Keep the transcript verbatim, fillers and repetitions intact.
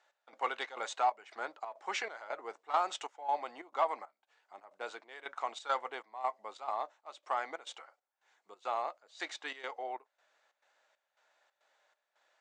and political establishment are pushing ahead with plans to form a new government and have designated Conservative Mark Bazin as Prime Minister. Bazin, a sixty-year-old